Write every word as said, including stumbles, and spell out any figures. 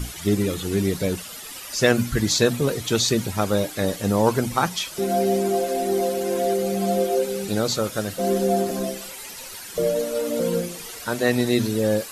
videos are really about. Sounded pretty simple. It just seemed to have a, a an organ patch, you know, so kind of, and then you needed a